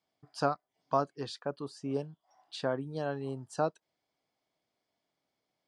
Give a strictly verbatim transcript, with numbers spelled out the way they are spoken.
Dirutza bat eskatu zien txarinarentzat.